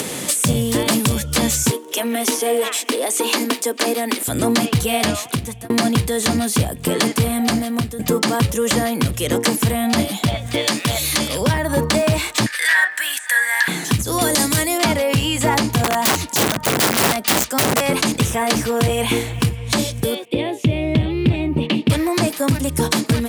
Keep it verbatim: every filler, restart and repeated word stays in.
Sí, me gusta, sí que me cele. Ella sí es el macho, pero en el fondo me quiere. Tú estás tan bonito, yo no sé a qué le temes. Me monto en tu patrulla y no quiero que frene. Guárdate la pistola, subo la mano y me revisa toda. Yo no tengo nada que esconder, deja de joder. Tú te haces la mente, yo no me complico.